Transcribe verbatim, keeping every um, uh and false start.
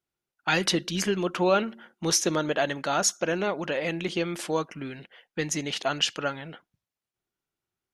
Alte Dieselmotoren musste man mit einem Gasbrenner oder Ähnlichem vorglühen, wenn sie nicht ansprangen.